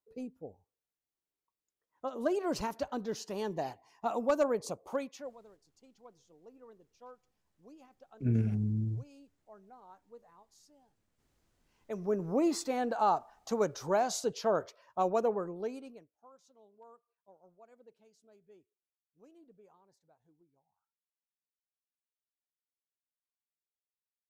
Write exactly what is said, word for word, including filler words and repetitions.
people. Uh, leaders have to understand that. Uh, whether it's a preacher, whether it's a teacher, whether it's a leader in the church, we have to understand mm. we are not without sin. And when we stand up to address the church, uh, whether we're leading in personal work or, or whatever the case may be, we need to be honest about who we are.